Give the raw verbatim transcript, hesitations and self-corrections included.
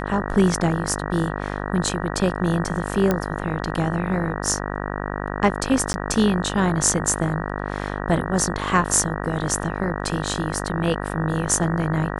How pleased I used to be when she would take me into the fields with her to gather herbs. I've tasted tea in China since then, but it wasn't half so good as the herb tea she used to make for me a Sunday night